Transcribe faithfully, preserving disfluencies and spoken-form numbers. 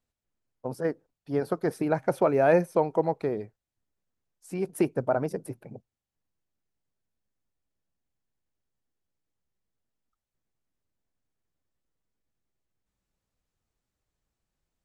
Entonces, pienso que sí, las casualidades son como que sí existen, para mí sí existen.